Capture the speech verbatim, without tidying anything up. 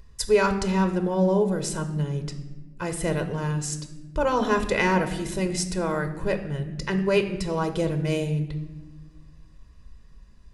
"We ought to have them all over some night," I said at last, "but I'll have to add a few things to our equipment and wait until I get a maid."